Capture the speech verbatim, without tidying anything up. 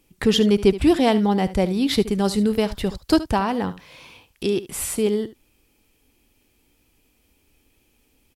que je n'étais plus réellement Nathalie, que j'étais dans une ouverture totale. Et c'est